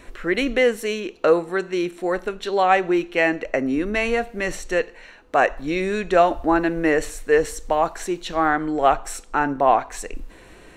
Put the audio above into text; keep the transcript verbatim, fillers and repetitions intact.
pretty busy over the fourth of July weekend, and you may have missed it, but you don't want to miss this BoxyCharm Luxe unboxing.